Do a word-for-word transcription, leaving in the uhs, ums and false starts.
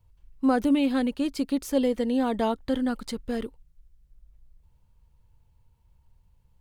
మధుమేహానికి చికిత్స లేదని ఆ డాక్టరు నాకు చెప్పారు.